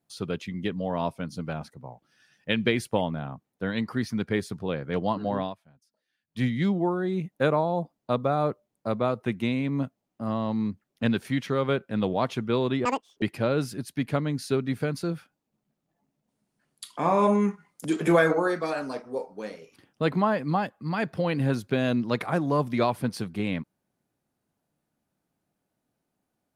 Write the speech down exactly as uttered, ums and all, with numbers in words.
so that you can get more offense in basketball. In baseball now, they're increasing the pace of play. They want mm-hmm. more offense. Do you worry at all about about the game um, and the future of it and the watchability of it because it's becoming so defensive? Um, do, do I worry about it in like what way? Like my my my point has been like I love the offensive game.